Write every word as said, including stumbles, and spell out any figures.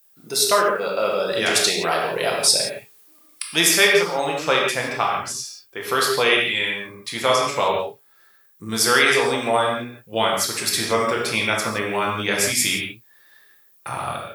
the start of, a, of an interesting yeah. rivalry, I would say. These Figs have only played ten times. They first played in two thousand twelve. Missouri has only won once, which was two thousand thirteen. That's when they won the S E C. Uh,